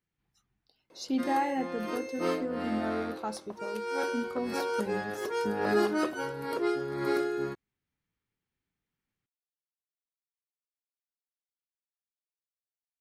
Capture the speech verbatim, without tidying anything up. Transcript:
She died at the Butterfield Memorial Hospital in Cold Springs.